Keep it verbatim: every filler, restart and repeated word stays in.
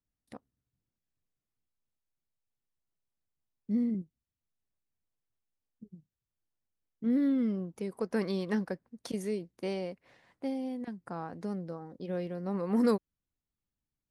と。うん。うん、っていうことになんか気づいて、で、なんかどんどんいろいろ飲むもの